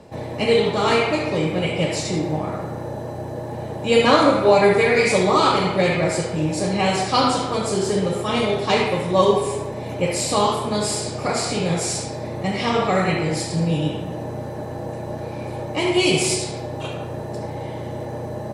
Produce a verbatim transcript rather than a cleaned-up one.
and it'll die quickly when it gets too warm. The amount of water varies a lot in bread recipes and has consequences in the final type of loaf, its softness, crustiness, and how hard it is to knead. And yeast.